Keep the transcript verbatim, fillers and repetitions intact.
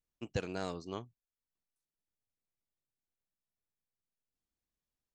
internados, ¿no?